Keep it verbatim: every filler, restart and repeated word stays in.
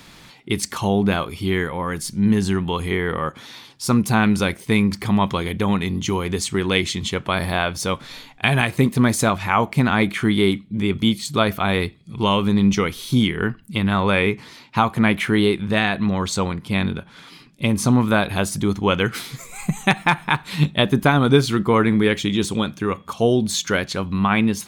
it's cold out here, or it's miserable here, or sometimes like things come up like I don't enjoy this relationship I have. So, and I think to myself, how can I create the beach life I love and enjoy here in L A? How can I create that more so in Canada? And some of that has to do with weather. At the time of this recording, we actually just went through a cold stretch of minus